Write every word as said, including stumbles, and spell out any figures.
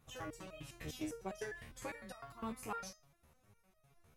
She's Twitter, twitter dot com slash